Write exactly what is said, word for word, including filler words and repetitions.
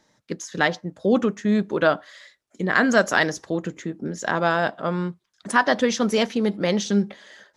gibt es vielleicht einen Prototyp oder den Ansatz eines Prototypens, aber ähm, es hat natürlich schon sehr viel mit Menschen